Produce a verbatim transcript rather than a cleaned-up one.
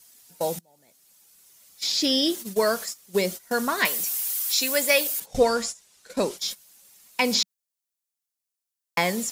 moment. She works with her mind. She was a horse coach. And she ends